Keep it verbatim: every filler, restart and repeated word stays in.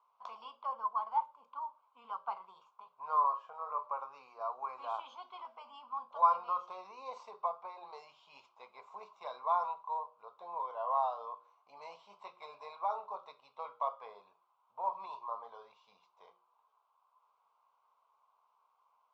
papelito lo guardaste tú y lo perdiste. No, yo no lo perdí, abuela. Y si yo te lo pedí un montón Cuando de veces. Te di ese papel me dijiste que fuiste al banco, lo tengo grabado, y me dijiste que el del banco te quitó el papel. Vos misma me lo dijiste.